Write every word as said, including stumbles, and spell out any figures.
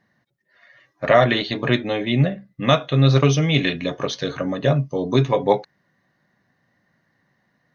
Реалії гібридної війни надто незрозумілі для простих громадян по обидва боки.